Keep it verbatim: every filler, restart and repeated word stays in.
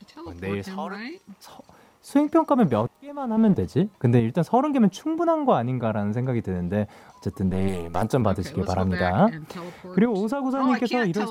어, 내일 서른 right? 서, 수행평가면 몇 개만 하면 되지? 근데 일단 서른 개면 충분한 거 아닌가라는 생각이 드는데 어쨌든 내일 만점 받으시길 okay, 바랍니다. 그리고 오사구사님께서 oh, 이런